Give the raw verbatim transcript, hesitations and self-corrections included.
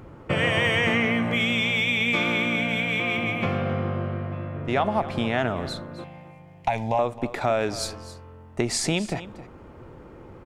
The Yamaha pianos I love because they seem to